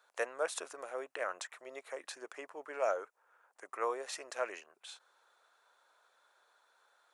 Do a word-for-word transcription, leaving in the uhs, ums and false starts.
Then most of them hurried down to communicate to the people below the glorious intelligence.